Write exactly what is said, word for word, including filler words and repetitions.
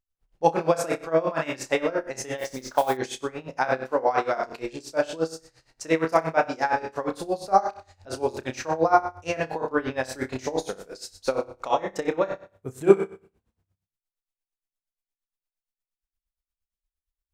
Welcome to Westlake Pro. My name is Taylor, and today next to me is Collier Spring, Avid Pro Audio Application Specialist. Today we're talking about the Avid Pro Tools dock, as well as the Control app, and incorporating S three control surface. So, Collier, take it away. Let's do it.